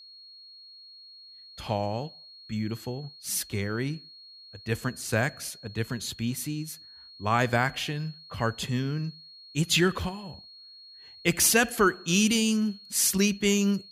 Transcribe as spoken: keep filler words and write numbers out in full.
Tall, beautiful, scary, a different sex, a different species, live action, cartoon, it's your call. Except for eating, sleeping,